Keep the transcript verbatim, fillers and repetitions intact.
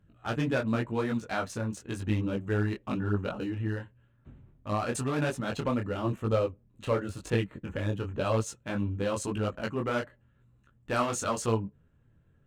I think that Mike Williams' absence is being like very undervalued here. Uh, it's a really nice matchup on the ground for the Chargers to take advantage of Dallas, and they also do have Eckler back. Dallas also